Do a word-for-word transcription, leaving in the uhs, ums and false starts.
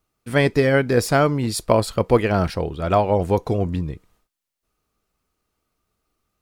le vingt et un décembre, il ne se passera pas grand-chose. Alors, on va combiner.